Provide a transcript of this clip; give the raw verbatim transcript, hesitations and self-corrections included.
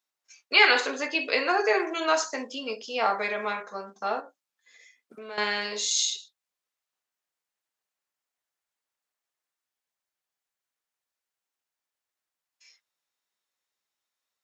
Yeah, nós estamos aqui, nós até temos no nosso cantinho aqui à beira-mar plantado, mas